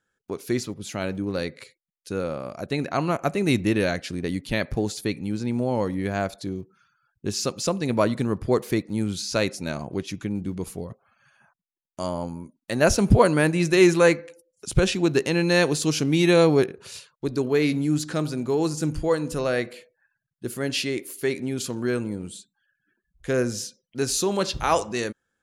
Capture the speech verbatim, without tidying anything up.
what Facebook was trying to do, like to I think I'm not I think they did it actually, that you can't post fake news anymore, or you have to. There's some, something about you can report fake news sites now, which you couldn't do before. Um, and that's important, man. These days, like especially with the internet, with social media, with with the way news comes and goes, it's important to like differentiate fake news from real news, because there's so much out there.